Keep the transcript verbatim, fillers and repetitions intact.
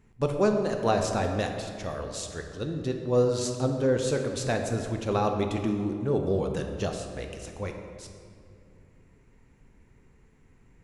But when at last I met Charles Strickland, it was under circumstances which allowed me to do no more than just make his acquaintance.